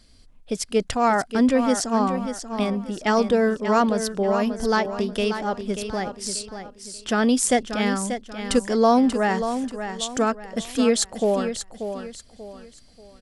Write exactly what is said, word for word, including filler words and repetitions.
his guitar, his guitar under his arm, under his arm and the elder and the Rama's boy Rama's politely boy gave up his place. place. Johnny sat Johnny down, sat down took a long took breath, a long breath struck a fierce chord.